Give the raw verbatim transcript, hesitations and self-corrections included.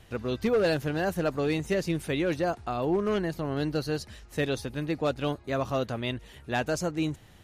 reproductivo de la enfermedad en la provincia es inferior ya a uno, en estos momentos es cero coma setenta y cuatro y ha bajado también la tasa de